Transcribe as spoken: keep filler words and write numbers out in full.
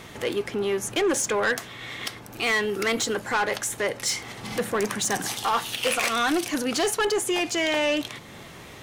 that you can use in the store and mention the products that the forty percent off is on, because we just went to C H A